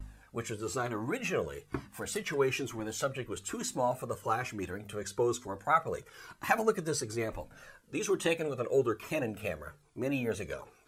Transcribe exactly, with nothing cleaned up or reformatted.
which was designed originally for situations where the subject was too small for the flash metering to expose for properly. Have a look at this example. These were taken with an older Canon camera many years ago.